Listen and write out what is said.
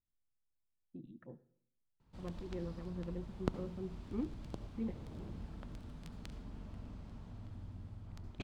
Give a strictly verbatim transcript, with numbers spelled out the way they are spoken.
Y pues, aparte que nos vemos de repente juntos. ¿Mm? Dime.